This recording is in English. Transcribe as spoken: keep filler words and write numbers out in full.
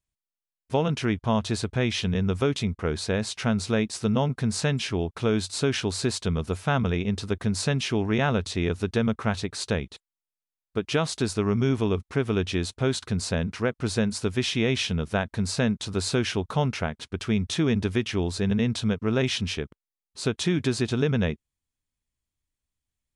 Voluntary participation in the voting process translates the non-consensual closed social system of the family into the consensual reality of the democratic state. But just as the removal of privileges post-consent represents the vitiation of that consent to the social contract between two individuals in an intimate relationship, so too does it eliminate